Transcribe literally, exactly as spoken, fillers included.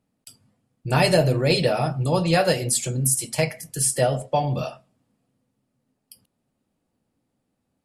Neither the radar nor the other instruments detected the stealth bomber.